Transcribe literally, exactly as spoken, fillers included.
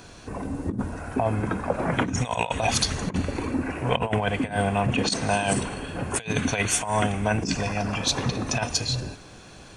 Um, there's not a lot left. I've got a long way to go, and I'm just now physically fine. Mentally, I'm just in tatters.